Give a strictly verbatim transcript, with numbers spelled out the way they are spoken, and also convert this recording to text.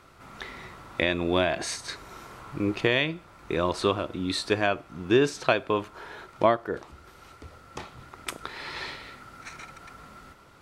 and west. Okay, they also have, used to have this type of marker.